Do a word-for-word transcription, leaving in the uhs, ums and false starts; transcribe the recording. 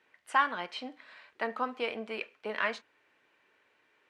Zahnrädchen, dann kommt ihr in die, den Einstellungen